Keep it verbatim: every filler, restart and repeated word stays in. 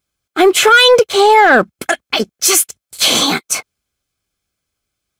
I'm trying to care, but I just can't.